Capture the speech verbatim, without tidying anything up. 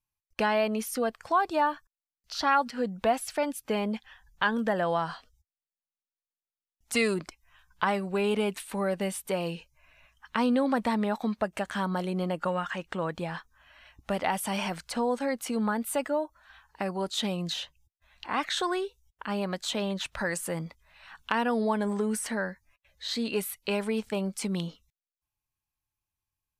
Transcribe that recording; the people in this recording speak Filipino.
Gaya ni Sue at Claudia, childhood best friends din ang dalawa. Dude, I waited for this day. I know madami akong pagkakamali na nagawa kay Claudia. But as I have told her two months ago, I will change. Actually, I am a changed person. I don't want to lose her. She is everything to me.